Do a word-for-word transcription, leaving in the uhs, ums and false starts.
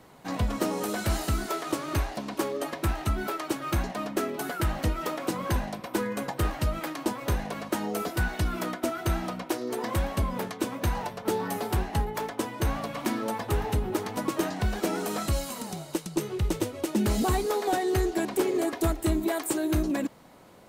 Numai, numai lângă tine toate în viață îmi merg.